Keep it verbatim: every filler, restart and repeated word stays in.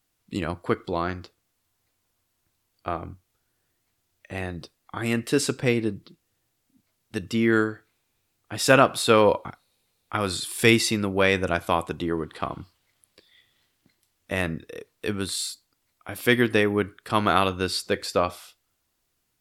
you know, quick blind. Um, and I anticipated the deer. I set up so I was facing the way that I thought the deer would come. And it, it was, I figured they would come out of this thick stuff